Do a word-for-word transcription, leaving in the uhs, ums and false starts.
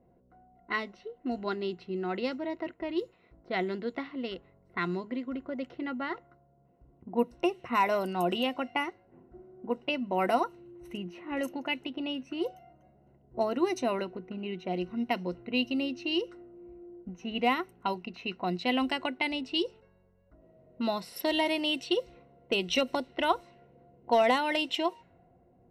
आज मु बनेइछि नड़िया बरा तरकारी। चलंतु ताहले सामग्री गुड़िक देखि नबा। गोटे फाड़ नड़िया कटा, गोटे बड़ सिझा आलू को काटिकी नेइछि, अरुआ चाउल को तीन रु चार घंटा बतुरेकी नेइछि, जीरा आउ किछि कंचा लंका कटा नेइछि, मसला रे नेइछि तेजपत्र, कला अलैच,